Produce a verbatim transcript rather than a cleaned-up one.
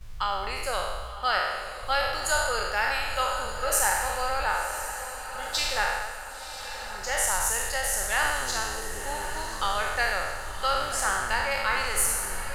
आवडीचो हय हय तुजो करता न्ही तो खूब सारको बरो लागता रुचीक लागता म्हज्या सासरच्या सगळ्या मनशांक खूब खूब आवडटालो तो तूं सांगता तें आनी रेसिपी